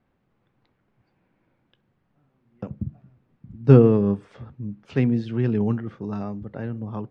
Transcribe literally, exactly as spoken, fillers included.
The f- flame is really wonderful, uh, but I don't know how